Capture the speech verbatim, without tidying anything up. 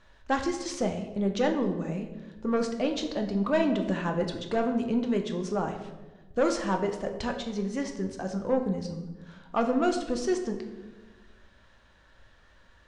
That is to say, in a general way, the most ancient and ingrained of the habits which govern the individual's life, those habits that touch his existence as an organism, are the most persistent